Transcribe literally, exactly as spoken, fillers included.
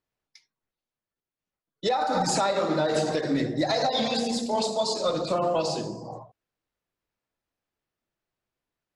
You have to decide on the narrative technique. You either use this first person or the third person.